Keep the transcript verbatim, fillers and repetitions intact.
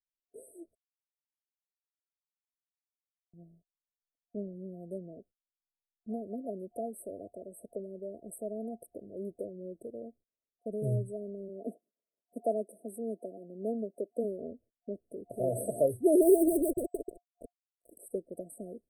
うん。うん、まあでも、ままだ未体操だからそこまで焦らなくてもいいと思うけど、とりあえずあの、働き始めたらあの、メモとペンを持っていただいてしてください。